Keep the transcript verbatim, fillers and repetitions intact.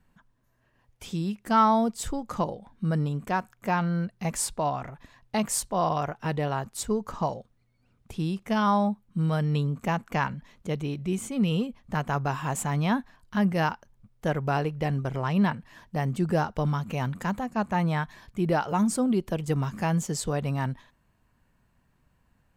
提高出口 meningkatkan ekspor. Ekspor adalah 出口. 提高 meningkatkan. Jadi di sini tata bahasanya agak terbalik dan berlainan, dan juga pemakaian kata-katanya tidak langsung diterjemahkan sesuai dengan